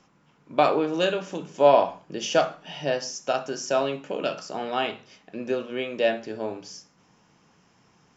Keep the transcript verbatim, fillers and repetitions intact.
but with little footfall the shop has started selling products online and delivering them to homes